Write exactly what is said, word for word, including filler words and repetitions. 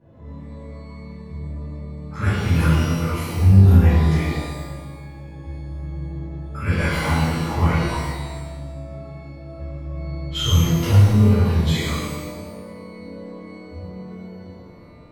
Respirando profundamente, relajando el cuerpo, soltando la tensión.